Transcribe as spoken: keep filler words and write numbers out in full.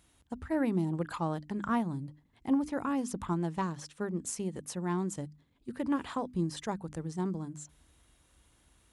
A prairie man would call it an island, and with your eyes upon the vast, verdant sea that surrounds it, you could not help being struck with the resemblance.